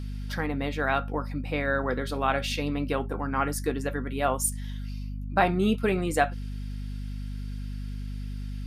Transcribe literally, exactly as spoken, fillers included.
trying to measure up or compare, where there's a lot of shame and guilt that we're not as good as everybody else. By me putting these up